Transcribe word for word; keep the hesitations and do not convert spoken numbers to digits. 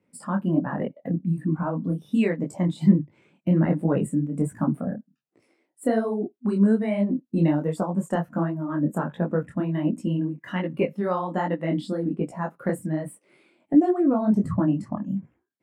talking about it, you can probably hear the tension in my voice and the discomfort. So we move in, you know, there's all the stuff going on. It's October of twenty nineteen. We kind of get through all that eventually. We get to have Christmas. And then we roll into twenty twenty.